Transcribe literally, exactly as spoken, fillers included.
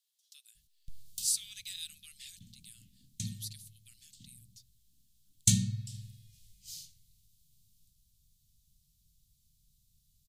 Saliga är de barmhärtiga, de ska få barmhärtighet.